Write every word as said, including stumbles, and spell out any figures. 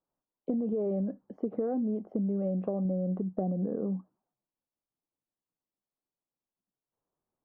In the game, Sakura meets a new angel named Benomu.